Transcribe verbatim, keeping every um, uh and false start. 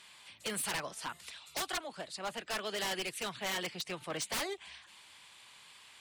en Zaragoza. Otra mujer se va a hacer cargo de la Dirección General de Gestión Forestal.